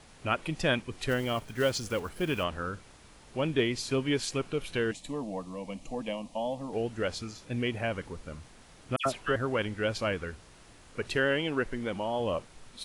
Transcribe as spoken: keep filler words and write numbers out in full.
Not content with tearing off the dresses that were fitted on her, one day Sylvia slipped upstairs to her wardrobe and tore down all her old dresses and made havoc with them. Not for her wedding dress either, but tearing and ripping them all up,